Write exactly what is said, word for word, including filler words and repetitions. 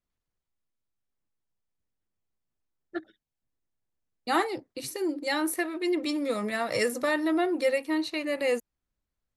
Yani işte yani sebebini bilmiyorum ya. Ezberlemem gereken şeyleri ezberlemem.